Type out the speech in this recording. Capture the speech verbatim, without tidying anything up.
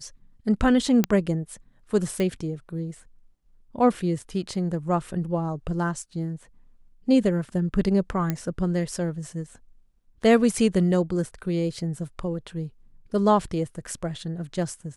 and punishing brigands for the safety of Greece. Orpheus teaching the rough and wild Pelasgians, neither of them putting a price upon their services. There we see the noblest creations of poetry, the loftiest expression of justice.